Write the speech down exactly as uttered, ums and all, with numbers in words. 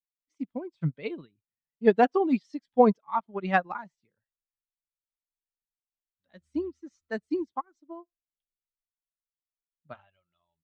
sixty points from Bailey. You know, that's only six points off of what he had last year. That seems that seems possible, but I don't know.